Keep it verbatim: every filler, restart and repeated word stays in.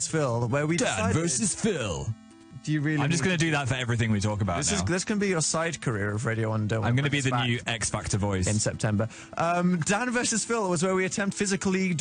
Phil, where we Dan decided... versus Phil. Do you really? I'm just going to do that for everything we talk about this now. Is, this can be your side career of Radio One. Don't I'm going to be the new X Factor voice in September. Um, Dan versus Phil was where we attempt physically